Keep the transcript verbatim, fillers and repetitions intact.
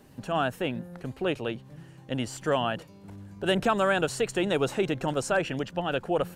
entire thing completely in his stride. But then come the round of sixteen, there was heated conversation, which by the quarter